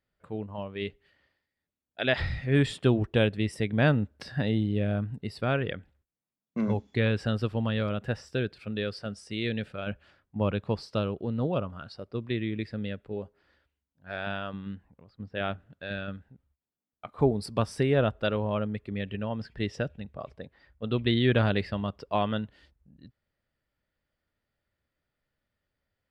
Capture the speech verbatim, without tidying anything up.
har vi, eller hur stort är ett visst segment i, i Sverige? Mm. Och eh, sen så får man göra tester utifrån det och sen se ungefär vad det kostar att, att nå de här. Så att då blir det ju liksom mer på um, vad ska man säga, um, auktionsbaserat, där du har en mycket mer dynamisk prissättning på allting. Och då blir ju det här liksom att ja men